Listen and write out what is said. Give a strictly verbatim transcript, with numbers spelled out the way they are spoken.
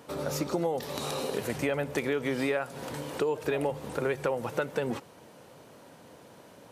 Así como efectivamente creo que hoy día todos tenemos, tal vez estamos bastante angustiados